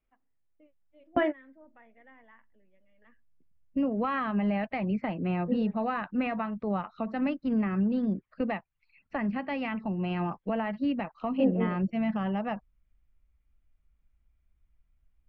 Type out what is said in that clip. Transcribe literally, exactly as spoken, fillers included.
ซื้อถ้วยน้ำทั่วไปก็ได้ละหรือยังไงนะหนูว่ามันแล้วแต่นิสัยแมวพี่เพราะว่าแมวบางตัวเขาจะไม่กินน้ำนิ่งคือแบบสัญชาตญาณของแมวอ่ะเวลาที่แบบเขาเห็นอืมอืมน้ำใช่ไหมคะแล้วแบบ